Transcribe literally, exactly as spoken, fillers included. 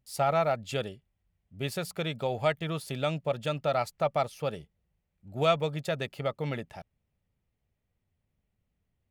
ସାରା ରାଜ୍ୟରେ, ବିଶେଷକରି ଗୌହାଟୀରୁ ଶିଲଂ ପର୍ଯ୍ୟନ୍ତ ରାସ୍ତା ପାର୍ଶ୍ୱରେ ଗୁଆ ବଗିଚା ଦେଖିବାକୁ ମିଳିଥାଏ ।